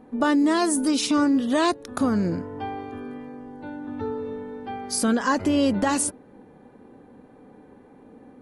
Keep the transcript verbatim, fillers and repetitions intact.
به نزدشان رد کن. صنعت دست